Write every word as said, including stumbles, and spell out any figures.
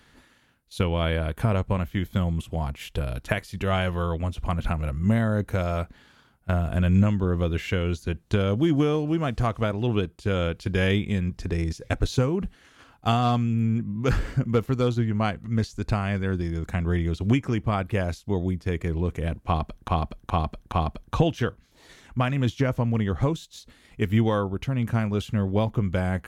So I uh, caught up on a few films, watched uh, Taxi Driver, Once Upon a Time in America, uh, and a number of other shows that uh, we will, we might talk about a little bit uh, today in today's episode. Um, but, but for those of you who might miss the time, there, the, the Kind Radio is a weekly podcast where we take a look at pop, pop, pop, pop culture. My name is Jeff. I'm one of your hosts. If you are a returning Kind listener, welcome back.